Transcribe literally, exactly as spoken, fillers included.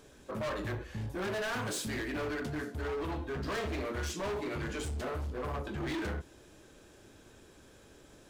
a party. They're, they're in an atmosphere, you know, they're, they're, they're a little, they're drinking or they're smoking or they're just, no, they don't have to do either.